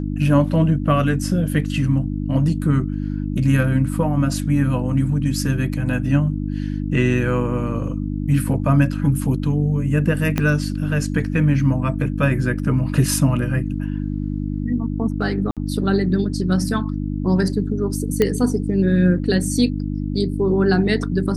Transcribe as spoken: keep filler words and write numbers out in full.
J'ai entendu parler de ça, effectivement. On dit que il y a une forme à suivre au niveau du C V canadien et euh, il faut pas mettre une photo. Il y a des règles à s- à respecter, mais je m'en rappelle pas exactement quelles sont les règles. En France, par exemple, sur la lettre de motivation, on reste toujours, c'est- ça c'est une classique, il faut la mettre de façon